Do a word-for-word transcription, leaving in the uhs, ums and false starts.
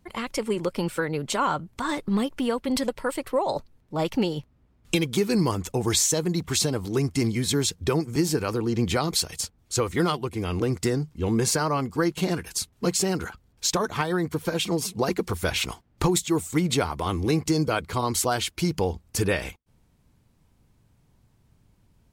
actively looking for a new job, but might be open to the perfect role, like me. In a given month, over seventy percent of LinkedIn users don't visit other leading job sites. So if you're not looking on LinkedIn, you'll miss out on great candidates like Sandra. Start hiring professionals like a professional. Post your free job on linkedin dot com slash people today.